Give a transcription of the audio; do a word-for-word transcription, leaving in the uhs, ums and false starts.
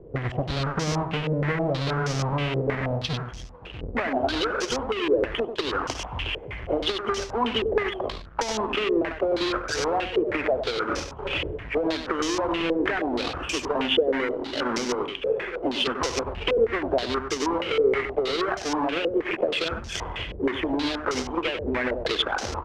Bueno, yo, yo diría, ¿qué creo? Existe un discurso confirmatorio ratificatorio. Yo me pediría ni en cambio si concede el negocio en su cosa. Por el contrario, pediría una ratificación de su línea política como lo expresado.